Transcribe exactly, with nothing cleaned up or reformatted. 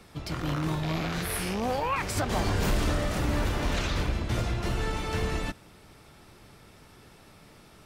To be more flexible.